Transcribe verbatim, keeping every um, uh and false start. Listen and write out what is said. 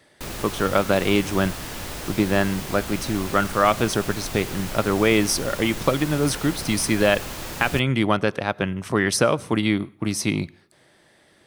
folks are of that age when would be then likely to run for office or participate in other ways. Are you plugged into those groups? Do you see that happening? Do you want that to happen for yourself? What do you what do you see?